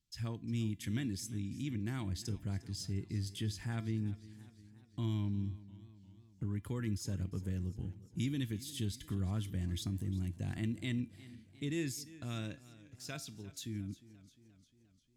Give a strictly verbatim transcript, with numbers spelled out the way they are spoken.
it's helped me tremendously. Even now, I still practice it, is just having um, a recording setup available, even if it's just GarageBand or something like that. And, and it is uh, accessible to